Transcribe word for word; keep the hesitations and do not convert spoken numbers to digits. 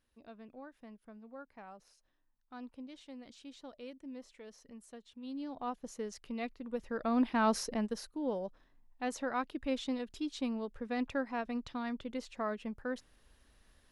of an orphan from the workhouse, on condition that she shall aid the mistress in such menial offices connected with her own house and the school, as her occupation of teaching will prevent her having time to discharge in person.